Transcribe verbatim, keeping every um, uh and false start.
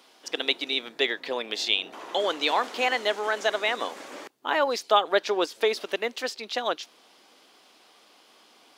It's going to make you an even bigger killing machine. Oh, and the arm cannon never runs out of ammo. I always thought Retro was faced with an interesting challenge.